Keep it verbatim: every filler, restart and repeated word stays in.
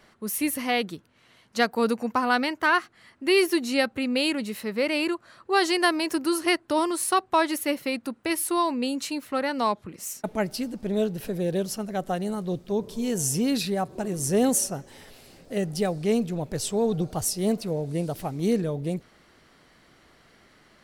o CISREG. De acordo com o parlamentar, desde o dia primeiro de fevereiro, o agendamento dos retornos só pode ser feito pessoalmente em Florianópolis. A partir de primeiro de fevereiro, Santa Catarina adotou que exige a presença é, de alguém, de uma pessoa, ou do paciente, ou alguém da família, alguém